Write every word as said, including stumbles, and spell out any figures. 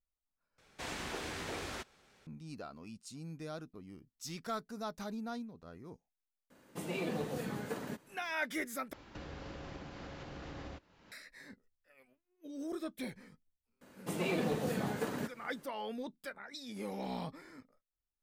リーダーの一員であるという自覚が足りないのだよ。なあ刑事さん、俺だってないとは思ってないよ。